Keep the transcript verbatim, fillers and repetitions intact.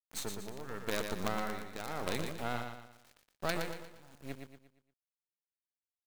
some more about the Murray Darling. Uh, Ray, you,